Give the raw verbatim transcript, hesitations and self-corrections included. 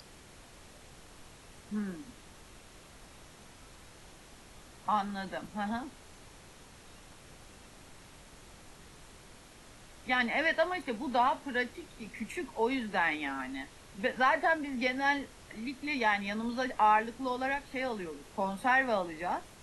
Hımm. Anladım. Hı hı. Yani, evet ama işte bu daha pratik ki küçük o yüzden yani. Ve zaten biz genellikle, yani, yanımıza ağırlıklı olarak şey alıyoruz, konserve alacağız.